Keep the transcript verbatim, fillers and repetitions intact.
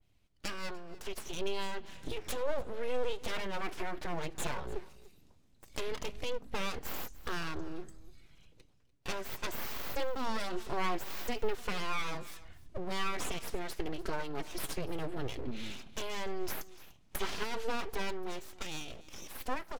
Um, Christina, you don't really get another character like Joan. And I think that's, um, as a symbol of, or a signifier of where Shakespeare is going to be going with his treatment of women. Mm-hmm. And to have that done with a historical